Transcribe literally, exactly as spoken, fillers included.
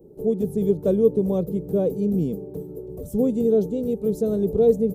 находятся вертолеты марки Ка и Ми. В свой день рождения и профессиональный праздник